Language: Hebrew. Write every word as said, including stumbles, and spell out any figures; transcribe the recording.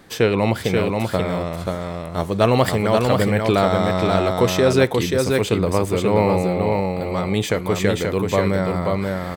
אשר לא מכינה אותך, העבודה לא מכינה אותך באמת לקושי הזה, כי בסופו של דבר זה לא, אני מאמין שהקושי הגדול בא מה...